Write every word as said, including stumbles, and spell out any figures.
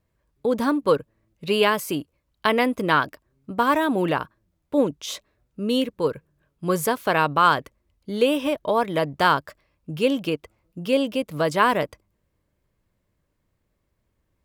उधमपुर, रियासी, अनंतनाग, बारामूला, पुंछ, मीरपुर, मुज़फ़्फ़राबाद, लेह और लद्दाख़, गिलगित, गिलगित वजारत